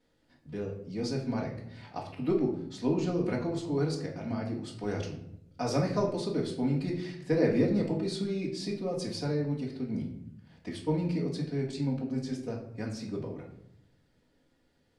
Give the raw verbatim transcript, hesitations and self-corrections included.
byl Josef Marek a v tu dobu sloužil v rakousko-uherské armádě u spojařů a zanechal po sobě vzpomínky, které věrně popisují situaci v Sarajevu těchto dní. Ty vzpomínky ocituje přímo publicista Jan Siegelbauer.